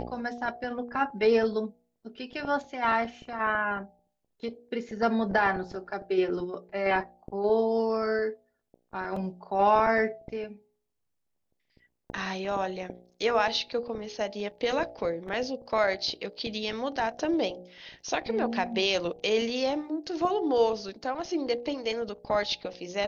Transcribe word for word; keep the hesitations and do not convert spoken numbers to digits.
começar pelo cabelo. O que que você acha que precisa mudar no seu cabelo? É a cor, um corte? Ai, olha, eu acho que eu começaria pela cor, mas o corte eu queria mudar também. Só que o meu Hum, cabelo, ele é muito volumoso, então assim, dependendo do corte que eu fizer,